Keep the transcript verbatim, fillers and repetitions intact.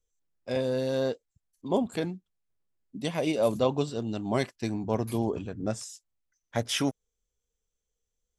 آه ممكن. دي حقيقة، وده جزء من الماركتينج برضو اللي الناس هتشوف.